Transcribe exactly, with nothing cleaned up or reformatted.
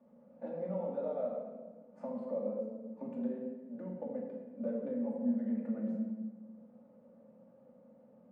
And you know, there are some scholars who today do permit that playing of music instruments.